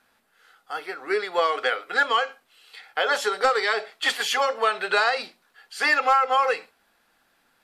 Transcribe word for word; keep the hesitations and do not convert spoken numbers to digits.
I get really wild about it. But never mind. Hey, listen, I've got to go. Just a short one today. See you tomorrow morning.